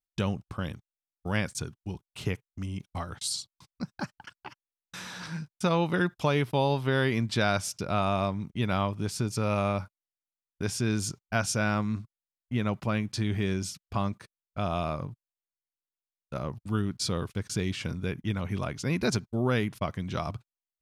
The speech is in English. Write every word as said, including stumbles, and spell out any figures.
don't print. Rancid will kick me arse. So very playful, very in jest. Um, you know, this is a, this is S M, you know, playing to his punk uh, uh, roots or fixation that, you know, he likes. And he does a great fucking job.